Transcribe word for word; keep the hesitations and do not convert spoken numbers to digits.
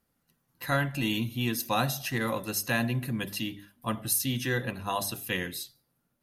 Currently he is Vice Chair of the Standing Committee on Procedure and House Affairs.